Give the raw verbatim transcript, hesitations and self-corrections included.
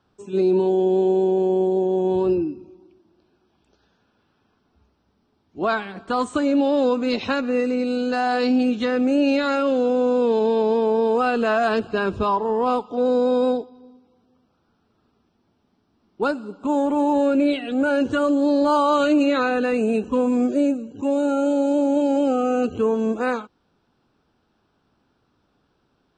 مسلمون واعتصموا بحبل الله جميعا ولا تفرقوا واذكروا نعمة الله عليكم إذ كنتم أعلم